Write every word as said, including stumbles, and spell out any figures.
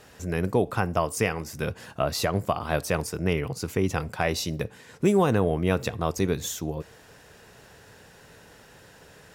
能够看到这样子的呃想法，还有这样子的内容是非常开心的。另外呢，我们要讲到这本书哦。